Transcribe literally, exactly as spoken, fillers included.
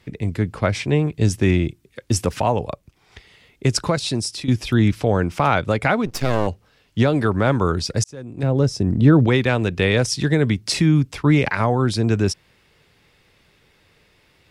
in good questioning is the is the follow-up. It's questions two, three, four, and five. Like I would tell younger members, I said, now listen, you're way down the dais. You're going to be two, three hours into this.